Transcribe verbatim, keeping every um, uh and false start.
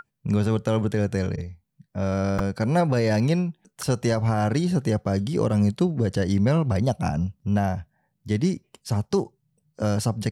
Gak usah terlalu bertele-tele. Uh, karena bayangin setiap hari, setiap pagi orang itu baca email banyak kan. Nah, jadi satu uh, subjek